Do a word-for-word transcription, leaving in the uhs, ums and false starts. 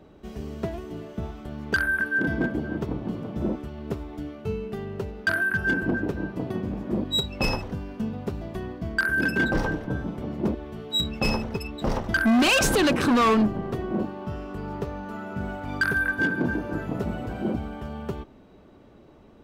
Meesterlijk gewoon!